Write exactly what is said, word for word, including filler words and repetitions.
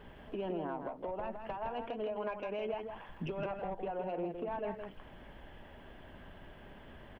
y en mi agua. Todas, cada vez que me llega una querella, yo la copio a los gerenciales.